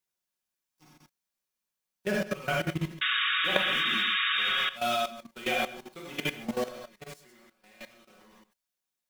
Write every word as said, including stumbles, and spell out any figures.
Yeah, so happy. Yeah. Um, but yeah, we'll certainly get more history